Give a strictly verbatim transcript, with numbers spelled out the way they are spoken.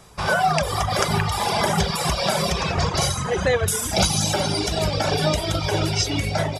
Stay with you.